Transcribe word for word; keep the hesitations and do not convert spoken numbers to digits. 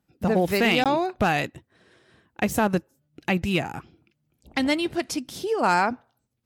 the, the whole video? thing, but I saw the idea. And then you put tequila